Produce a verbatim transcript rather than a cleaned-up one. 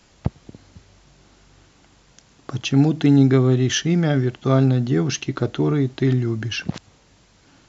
почему ты не говоришь имя виртуальной девушки которую ты любишь